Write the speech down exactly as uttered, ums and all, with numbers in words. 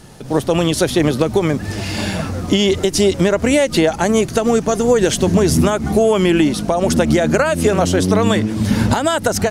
Просто мы не со всеми знакомы. И эти мероприятия, они к тому и подводят, чтобы мы знакомились, потому что география нашей страны, она, так сказать,